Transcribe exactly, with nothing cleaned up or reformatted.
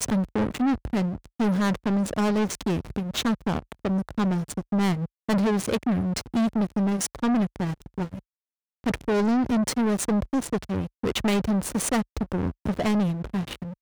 unfortunate prince, who had from his earliest youth been shut up from the commerce of men, and who was ignorant even of the most common affairs of life, had fallen into a simplicity which made him susceptible of any impression.